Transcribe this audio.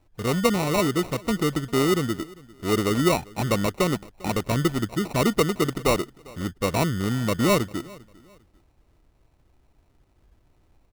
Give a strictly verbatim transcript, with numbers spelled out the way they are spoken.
ரொம்ப நாளா ஏதோ சத்தம் கேட்டுக்கிட்டே இருந்தது. ஒரு வழியா அந்த மெக்கானிக் அதை கண்டுபிடிச்சு சரி பண்ணி கெடுத்துட்டாரு. இப்பதான் நிம்மதியா இருக்கு.